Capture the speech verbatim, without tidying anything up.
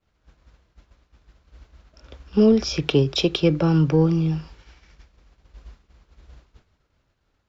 мультики чикибамбони